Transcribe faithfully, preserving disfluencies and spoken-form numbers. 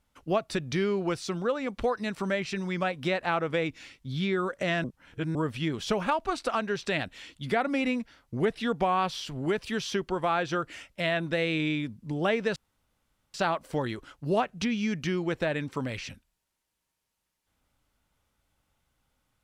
what to do with some really important information we might get out of a year-end review. So help us to understand. You got a meeting with your boss, with your supervisor, and they lay this out for you. What do you do with that information?